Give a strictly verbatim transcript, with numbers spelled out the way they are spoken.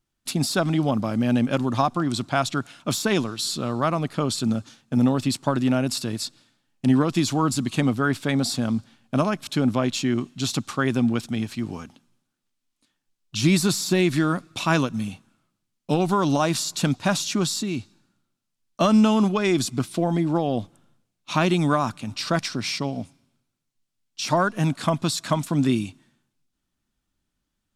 eighteen seventy-one by a man named Edward Hopper. He was a pastor of sailors uh, right on the coast in the, in the northeast part of the United States. And he wrote these words that became a very famous hymn. And I'd like to invite you just to pray them with me if you would. Jesus, Savior, pilot me over life's tempestuous sea. Unknown waves before me roll, hiding rock and treacherous shoal. Chart and compass come from thee.